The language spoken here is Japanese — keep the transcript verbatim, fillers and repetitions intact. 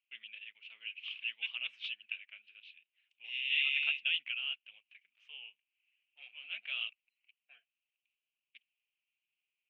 みんな英語喋れるし英語を話すしみたいな感じだし、もう英語って価値ないんかなって思ったけど、そう、まあ、なんか